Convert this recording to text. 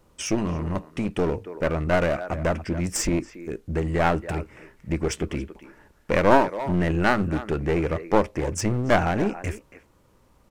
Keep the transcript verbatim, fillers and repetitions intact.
Nessuno non ho titolo per andare a, a dar giudizi degli altri di questo tipo, però nell'ambito dei rapporti aziendali è